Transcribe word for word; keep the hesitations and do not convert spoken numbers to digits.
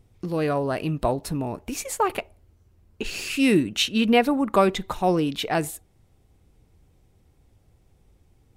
Loyola in Baltimore. This is like huge. You never would go to college as